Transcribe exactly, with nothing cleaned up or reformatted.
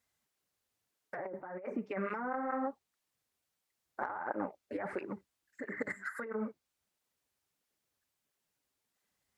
Eh, Pavés y quién más. Ah, no, ya fuimos. Fuimos.